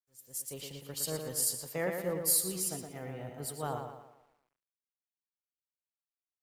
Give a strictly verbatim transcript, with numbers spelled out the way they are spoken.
The station for service to the Fairfield Suisun area as well.